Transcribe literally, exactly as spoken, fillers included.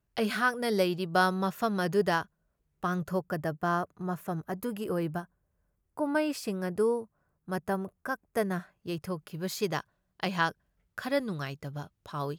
ꯑꯩꯍꯥꯛꯅ ꯂꯩꯔꯤꯕ ꯃꯐꯝ ꯑꯗꯨꯗ ꯄꯥꯡꯊꯣꯛꯀꯗꯕ ꯃꯐꯝ ꯑꯗꯨꯒꯤ ꯑꯣꯏꯕ ꯀꯨꯝꯃꯩꯁꯤꯡ ꯑꯗꯨ ꯃꯇꯝ ꯀꯛꯇꯅ ꯌꯩꯊꯣꯛꯈꯤꯕꯁꯤꯗ ꯑꯩꯍꯥꯛ ꯈꯔ ꯅꯨꯡꯉꯥꯏꯇꯕ ꯐꯥꯎꯢ ꯫